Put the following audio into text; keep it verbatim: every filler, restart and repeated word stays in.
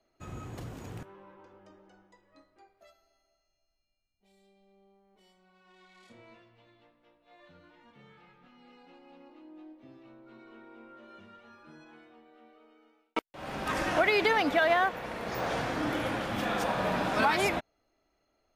What are you doing, Kilya? Why are you